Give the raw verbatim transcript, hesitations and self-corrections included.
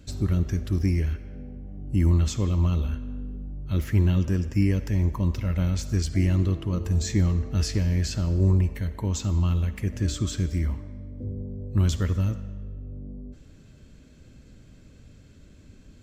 durante tu día y una sola mala, al final del día te encontrarás desviando tu atención hacia esa única cosa mala que te sucedió. ¿No es verdad?